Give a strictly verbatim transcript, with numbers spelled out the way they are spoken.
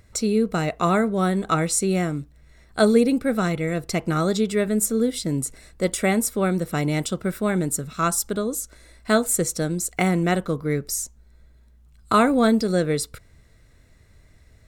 To you by R one R C M, a leading provider of technology-driven solutions that transform the financial performance of hospitals, health systems, and medical groups. R one delivers